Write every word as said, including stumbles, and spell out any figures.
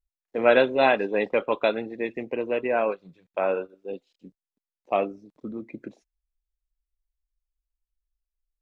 Tem várias áreas. A gente é focado em direito empresarial. A gente faz, a gente faz tudo o que precisa.